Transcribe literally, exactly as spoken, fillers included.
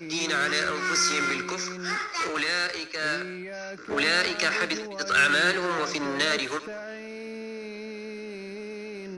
الدين على أنفسهم بالكفر أولئك أولئك حبطت أعمالهم وفي النار هم